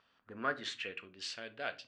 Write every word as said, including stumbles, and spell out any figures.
The magistrate will decide that.